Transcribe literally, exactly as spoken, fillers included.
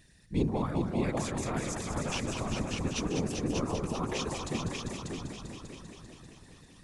Meanwhile, we exercise